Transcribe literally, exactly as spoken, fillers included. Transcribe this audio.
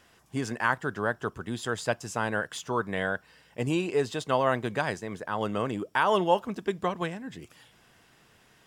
He is an actor, director, producer, set designer extraordinaire, and he is just an all-around good guy. His name is Alan Mooney. Alan, welcome to Big Broadway Energy.